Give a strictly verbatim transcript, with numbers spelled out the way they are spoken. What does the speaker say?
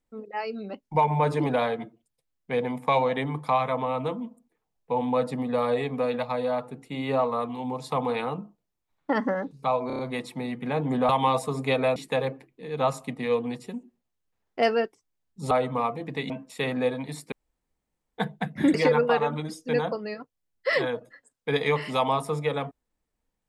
Mülayim mi? Bombacı Mülayim. Benim favorim, kahramanım. Bombacı Mülayim, böyle hayatı tiye alan, umursamayan, Hı hı. dalga geçmeyi bilen, mülamasız gelen işler hep e, rast gidiyor onun için. Evet. Zaim abi. Bir de şeylerin üstü gelen paranın Dışarıların üstüne üstüne konuyor. evet. Bir de yok, zamansız gelen